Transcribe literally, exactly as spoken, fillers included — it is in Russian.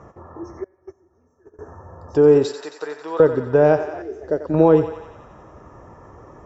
то есть ты придурок да как мой